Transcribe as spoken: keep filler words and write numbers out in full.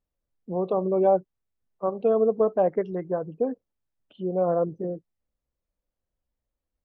वो तो हम लोग यार, हम तो यार मतलब पूरा पैकेट लेके आते थे कि ना आराम से।